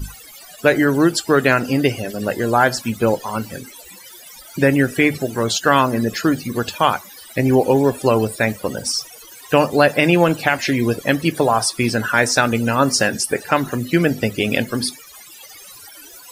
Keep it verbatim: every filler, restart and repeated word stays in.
Let your roots grow down into him, and let your lives be built on him. Then your faith will grow strong in the truth you were taught, and you will overflow with thankfulness. Don't let anyone capture you with empty philosophies and high-sounding nonsense that come from human thinking and from